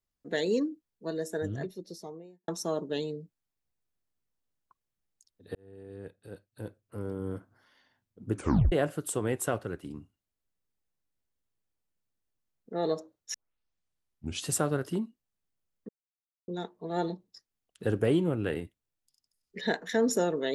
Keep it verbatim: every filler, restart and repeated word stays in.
أربعين ولا سنة مم. ألف وتسعمية وخمسة وأربعين؟ آه، آه، آه، آه. بتهيألي ألف وتسعمية وتسعة وتلاتين. غلط. مش تسعة وتلاتين؟ لا غلط. أربعين ولا ايه؟ لا، خمسة وأربعين.